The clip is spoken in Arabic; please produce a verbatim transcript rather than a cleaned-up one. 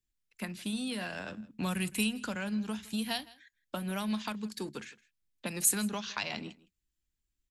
كان في آه، مرتين قررنا نروح فيها بانوراما حرب اكتوبر. كان نفسنا نروحها يعني.